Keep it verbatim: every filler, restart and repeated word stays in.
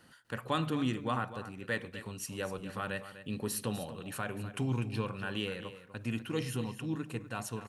Per quanto mi riguarda, ti ripeto, ti consigliavo di fare in questo modo, di fare un tour giornaliero. Addirittura ci sono tour che da sorpresa